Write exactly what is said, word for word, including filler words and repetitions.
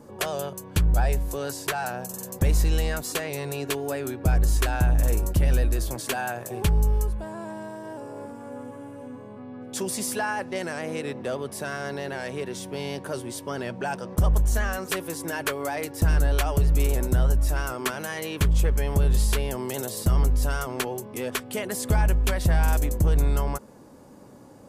up, right foot slide. Basically, I'm saying either way, we bout to slide. Hey, can't let this one slide. Hey. two C slide, then I hit it double time, then I hit a spin, cause we spun that block a couple times. If it's not the right time, there'll always be another time. I'm not even tripping, we'll just see him in the summertime. Whoa, yeah. Can't describe the pressure I be putting on my